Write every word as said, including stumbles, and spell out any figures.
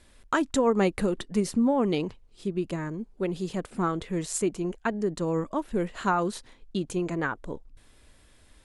"I tore my coat this morning," he began, when he had found her sitting at the door of her house eating an apple.